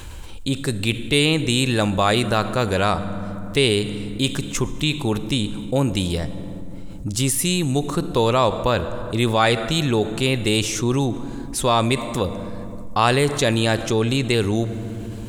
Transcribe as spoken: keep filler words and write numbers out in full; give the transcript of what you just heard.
इक गिट्टें दी लंबाई दा घग्गरा ते इक छुट्टी कुर्ती होंदी ऐ, जिसी मुक्ख तौरा उप्पर रिवायती लोकें दे शुरू स्वामित्व आह्ले चनिया चोली दे रूप